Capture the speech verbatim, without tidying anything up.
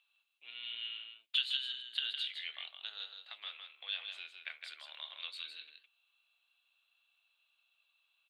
嗯，就是这几个月嘛，那个他们我养的是两只猫，然后他们都是